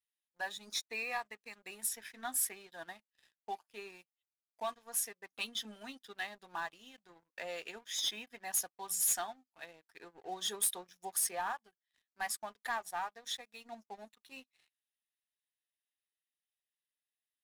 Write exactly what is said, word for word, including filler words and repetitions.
da gente ter a dependência financeira, né? Porque quando você depende muito, né, do marido, é, eu estive nessa posição, é, eu, hoje eu estou divorciada, mas quando casada eu cheguei num ponto que